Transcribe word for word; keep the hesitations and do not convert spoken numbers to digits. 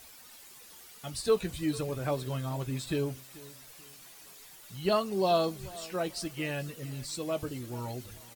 I'm still confused on what the hell's going on with these two. Young love strikes again in the celebrity world.